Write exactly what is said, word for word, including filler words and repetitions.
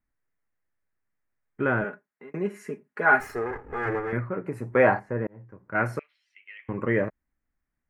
Claro, en ese caso, bueno, lo mejor que se puede hacer en estos casos, si querés un ruido